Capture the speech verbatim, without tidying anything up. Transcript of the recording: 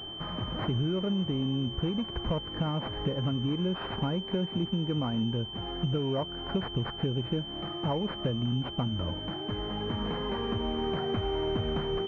Sie hören den Predigt-Podcast der evangelisch-freikirchlichen Gemeinde The Rock Christuskirche aus Berlin-Spandau.